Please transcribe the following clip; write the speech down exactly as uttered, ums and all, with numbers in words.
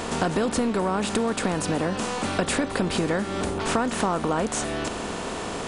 a built-in garage door transmitter, a trip computer, front fog lights,